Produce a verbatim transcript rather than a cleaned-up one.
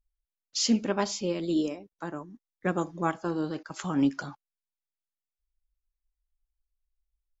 Sempre va ser aliè, però, l'avantguarda dodecafònica.